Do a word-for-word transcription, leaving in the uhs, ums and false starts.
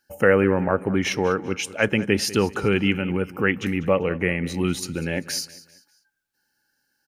fairly remarkably short, which I think they still could, even with great Jimmy Butler games, lose to the Knicks.